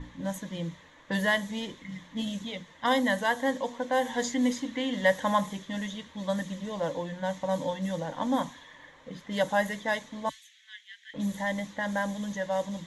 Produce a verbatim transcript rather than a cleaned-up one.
nasıl diyeyim, özel bir bilgi. Aynen, zaten o kadar haşır neşir değiller. Tamam, teknolojiyi kullanabiliyorlar, oyunlar falan oynuyorlar ama işte yapay zekayı kullan, internetten ben bunun cevabını